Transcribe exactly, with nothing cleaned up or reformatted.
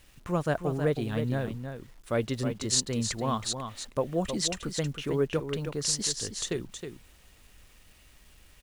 Brother, already I know, for I didn't disdain to ask, but what is to prevent your adopting a sister too?